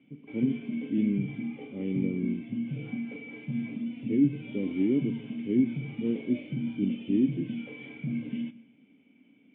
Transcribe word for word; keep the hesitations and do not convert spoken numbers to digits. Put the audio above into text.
kommt in einem Case daher. Das Case äh, ist synthetisch.